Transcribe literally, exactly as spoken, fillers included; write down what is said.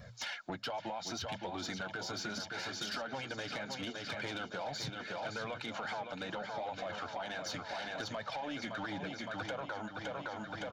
With job losses, people losing their businesses, struggling to make ends meet, to pay their bills, and they're looking for help and they don't qualify for financing. Does my colleague agree that the federal government, the federal government,